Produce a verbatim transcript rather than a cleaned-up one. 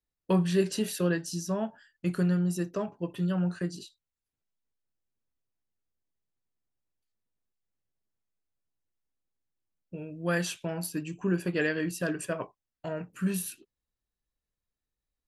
Objectif sur les dix ans, économiser temps pour obtenir mon crédit. Ouais, je pense. Et du coup, le fait qu'elle ait réussi à le faire en plus,